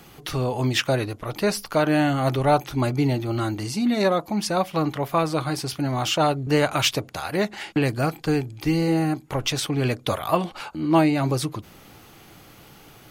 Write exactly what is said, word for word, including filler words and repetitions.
O mișcare de protest care a durat mai bine de un an de zile, iar acum se află într-o fază, hai să spunem așa, de așteptare legată de procesul electoral. Noi am văzut cu